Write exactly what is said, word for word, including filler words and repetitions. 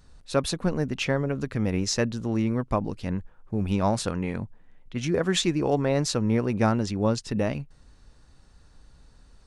Subsequently, the chairman of the committee said to the leading Republican, whom he also knew, "Did you ever see the old man so nearly gone as he was today?"